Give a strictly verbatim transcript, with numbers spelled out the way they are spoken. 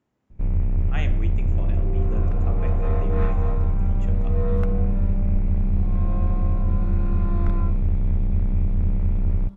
I am waiting for Almeida to come back from the nature park.